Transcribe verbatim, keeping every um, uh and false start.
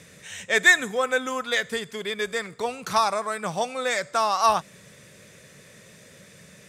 เอเดนหัวนั่นลูดเละที่ตุรินเอเดนกงขาระรอยนห้องเละตาอ่ะ